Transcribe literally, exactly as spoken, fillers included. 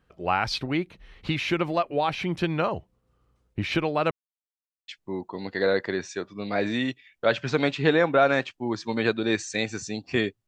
last week, he should have let Washington know. He should have let him. Tipo, como que a galera cresceu e tudo mais. E eu acho principalmente relembrar, né? Tipo, esse momento de adolescência, assim, que